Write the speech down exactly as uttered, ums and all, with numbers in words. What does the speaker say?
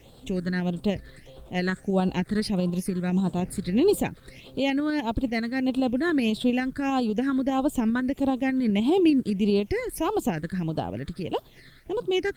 චෝදනාවලට ලක්වන් අතර ශවේන්ද්‍ර සිල්වා මහතාත් සිටින නිසා. ඒ අනුව අපිට දැනගන්නට ලැබුණා මේ ශ්‍රී ලංකා යුද හමුදාව සම්බන්ධ කරගන්නේ නැහැ මින් ඉදිරියට සාමසාධක හමුදාවලට කියලා. නමුත් මේ තත්ත්වය